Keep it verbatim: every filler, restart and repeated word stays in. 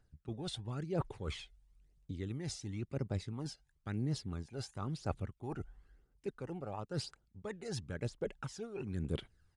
بہٕ گوس واریاہ خوش ییٚلہ مےٚ سلیپر بسہِ منٛز پننس منزلس تام سفر کوٚر تہٕ کٔرٕم راتس بٔڑس بیڈس پیٹھ اصل نیندر۔